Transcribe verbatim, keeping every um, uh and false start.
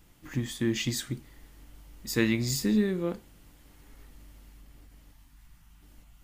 plus euh, Shisui. Ça existait, vrai?